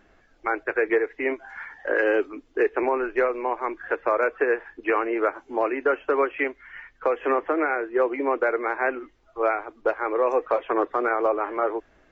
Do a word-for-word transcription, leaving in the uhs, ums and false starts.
منطقه گرفتیم احتمال زیاد ما هم خسارت جانی و مالی داشته باشیم. کارشناسان ارزیابی ما در محل و به همراه کارشناسان هلال احمر